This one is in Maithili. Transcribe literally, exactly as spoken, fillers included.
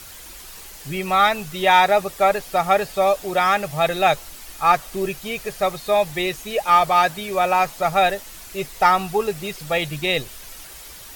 विमान दियारबकर शहरसँ उड़ान भरलक आ तुर्कीक सबसँ बेसी आबादीवला शहर इस्तांबुल दिस बढ़ि गेल।